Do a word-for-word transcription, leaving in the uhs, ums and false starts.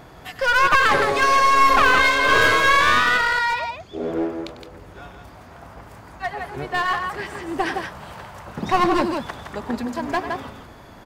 들어가요. 수고하셨습니다. 수고하셨습니다. 가방군, 너 공 좀 찬다?